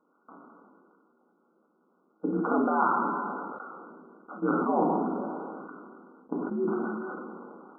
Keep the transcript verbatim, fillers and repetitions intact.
If you come back, you're home. It's easy.